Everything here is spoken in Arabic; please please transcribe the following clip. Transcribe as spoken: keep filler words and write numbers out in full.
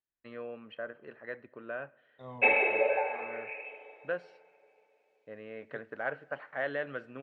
يوم مش عارف إيه الحاجات دي كلّها، آه. بس، يعني كانت اللي عارف أنت الحياة اللي هي المزنوقة